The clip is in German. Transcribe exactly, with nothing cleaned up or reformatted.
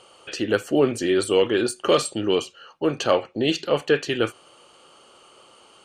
Telefonseelsorge ist kostenlos und taucht nicht auf der Telefon